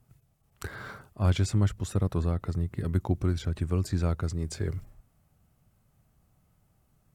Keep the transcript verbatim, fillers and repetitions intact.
A že se máš postarat o zákazníky, aby koupili třeba ti velcí zákazníci